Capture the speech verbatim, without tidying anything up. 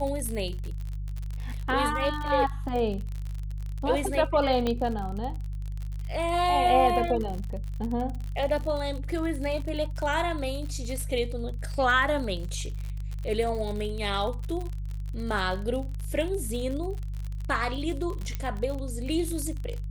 com o Snape. O ah, Snape, sei. Não é Snape... da polêmica, não, né? É... é da polêmica. Uhum. É da polêmica, porque o Snape, ele é claramente descrito, no... claramente. Ele é um homem alto, magro, franzino, pálido, de cabelos lisos e pretos.